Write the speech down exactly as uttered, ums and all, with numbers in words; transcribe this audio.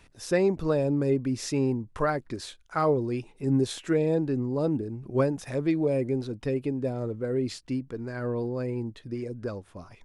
The same plan may be seen practiced hourly in the Strand in London, whence heavy wagons are taken down a very steep and narrow lane to the Adelphi.